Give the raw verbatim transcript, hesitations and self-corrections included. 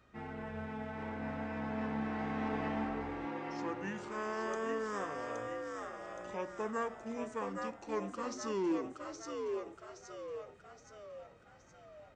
สวัสดีค่ะขอต้อนรับผู้ฟังทุกคนเข้าสู่